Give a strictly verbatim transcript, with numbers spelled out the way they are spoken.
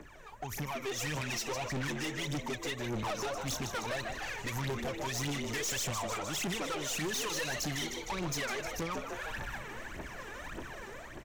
au fur et à mesure, en espérant que le débit du côté de Brazza puisse nous permettre de vous le proposer dès ce soir. Vous suivez, mesdames et messieurs, sur Zenna T V en direct.